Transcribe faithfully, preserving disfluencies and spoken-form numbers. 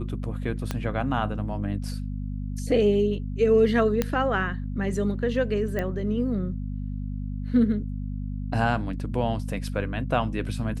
porque eu tô sem jogar nada no momento. Sei, eu já ouvi falar, mas eu nunca joguei Zelda nenhum. Ah, muito bom. Você tem que experimentar um dia, principalmente